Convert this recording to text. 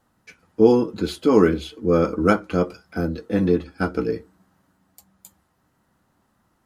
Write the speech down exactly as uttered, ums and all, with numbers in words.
All the stories were wrapped up and ended happily.